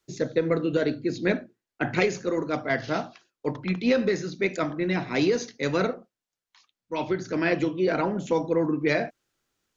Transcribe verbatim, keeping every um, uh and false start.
सितंबर दो हज़ार इक्कीस में अट्ठाईस करोड़ का पैट था और टीटीएम बेसिस पे कंपनी ने हाईएस्ट एवर प्रॉफिट्स कमाए जो कि अराउंड सौ करोड़ रुपया है।